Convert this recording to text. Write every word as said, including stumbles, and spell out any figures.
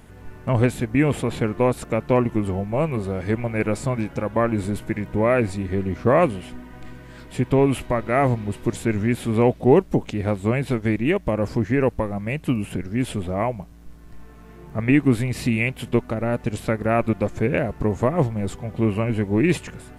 Não recebiam os sacerdotes católicos romanos a remuneração de trabalhos espirituais e religiosos? Se todos pagávamos por serviços ao corpo, que razões haveria para fugir ao pagamento dos serviços à alma? Amigos inscientes do caráter sagrado da fé aprovavam minhas conclusões egoísticas.